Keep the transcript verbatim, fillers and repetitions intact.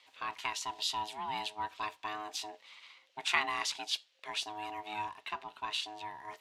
the podcast episodes really is work-life balance, and we're trying to ask each person we interview a couple of questions or, or